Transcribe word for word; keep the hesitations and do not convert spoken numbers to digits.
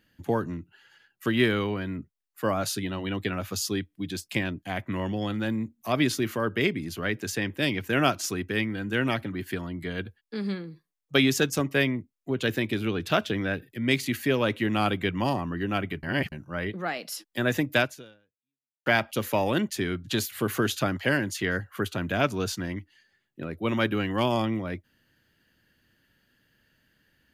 important for you and for us. You know, we don't get enough of sleep. We just can't act normal. And then obviously for our babies, right? The same thing. If they're not sleeping, then they're not going to be feeling good. Mm-hmm. But you said something which I think is really touching, that it makes you feel like you're not a good mom or you're not a good parent, right? Right. And I think that's a trap to fall into just for first-time parents here, first-time dads listening. You're like, what am I doing wrong? Like,